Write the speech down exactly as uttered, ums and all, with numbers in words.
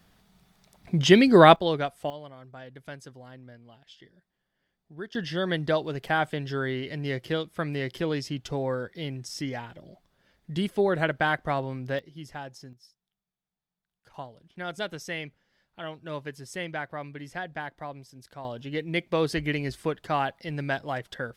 Jimmy Garoppolo got fallen on by a defensive lineman last year. Richard Sherman dealt with a calf injury in the Achille, from the Achilles he tore in Seattle. Dee Ford had a back problem that he's had since college. Now, it's not the same. I don't know if it's the same back problem, but he's had back problems since college. You get Nick Bosa getting his foot caught in the MetLife turf.